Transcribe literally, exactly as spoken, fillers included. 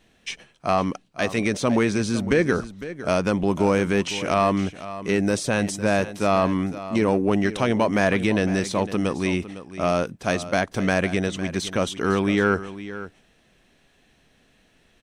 Um, I think in some ways this is bigger uh, than Blagojevich um, in the sense that, um, you know, when you're talking about Madigan, and this ultimately uh, ties back to Madigan as we discussed earlier,